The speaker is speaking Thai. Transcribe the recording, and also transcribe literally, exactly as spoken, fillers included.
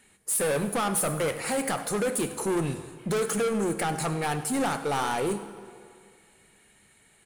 เสริมความสำเร็จให้กับธุรกิจคุณโดยเครื่องมือการทำงานที่หลากหลาย